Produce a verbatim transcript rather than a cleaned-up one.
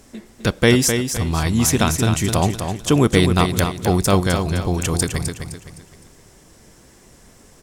The Base 同埋伊斯蘭真主黨將會被納入澳洲嘅恐怖組織名。